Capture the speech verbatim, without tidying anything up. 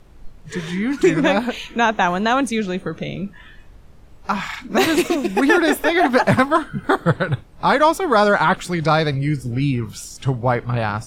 Did you do that? Not that one. That one's usually for peeing. Uh, that is the weirdest thing I've ever heard. I'd also rather actually die than use leaves to wipe my ass.